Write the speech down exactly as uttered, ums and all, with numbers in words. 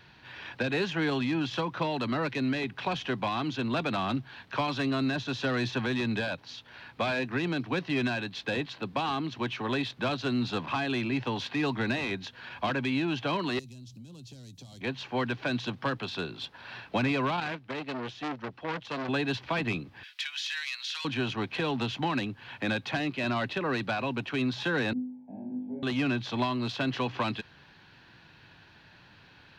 that Israel used so-called American-made cluster bombs in Lebanon, causing unnecessary civilian deaths. By agreement with the United States, the bombs, which released dozens of highly lethal steel grenades, are to be used only against military targets for defensive purposes. When he arrived, Begin received reports on the latest fighting. Two Syrian soldiers were killed this morning in a tank and artillery battle between Syrian and Israeli units along the Central Front.